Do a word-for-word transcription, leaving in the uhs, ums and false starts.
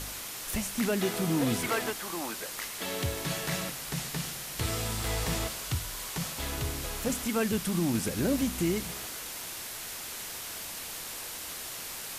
Festival de Toulouse. Festival de Toulouse. Festival de Toulouse, l'invité.